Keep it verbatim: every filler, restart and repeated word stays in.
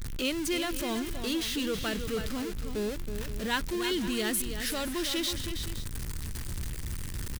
Angela ফং এই শিরোপার প্রথম ও রাকুয়েল ডিয়াজ সর্বশেষ